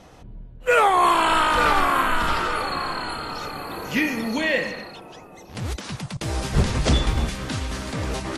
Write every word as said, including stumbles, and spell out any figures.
You win!